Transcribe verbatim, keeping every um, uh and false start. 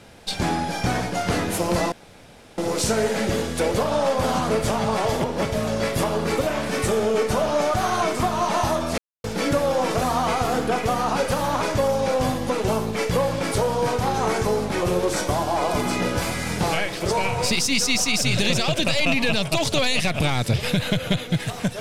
我谁叫做那个草，草的两次可拉草，若看着来在梦不忘，梦错来梦不staat. Zie, zie, zie, zie, zie. Er is altijd één die er dan toch doorheen gaat praten.